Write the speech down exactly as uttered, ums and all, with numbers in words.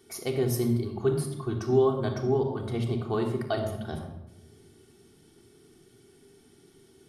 Sechsecke sind in Kunst, Kultur, Natur und Technik häufig anzutreffen.